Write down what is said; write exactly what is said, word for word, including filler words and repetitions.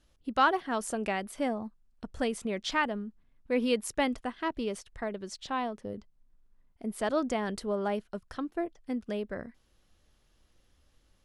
He bought a house on Gad's Hill, a place near Chatham, where he had spent the happiest part of his childhood, and settled down to a life of comfort and labor.